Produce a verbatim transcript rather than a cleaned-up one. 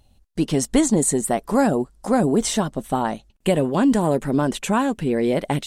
Because businesses that grow, grow with Shopify. Get a one dollar per month trial period at